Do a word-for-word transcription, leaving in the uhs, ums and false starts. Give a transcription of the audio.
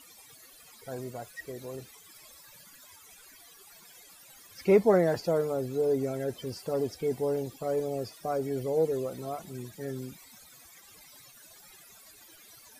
Trying to be back to skateboarding. Skateboarding I started when I was really young. I just started skateboarding probably when I was five years old or whatnot, and, and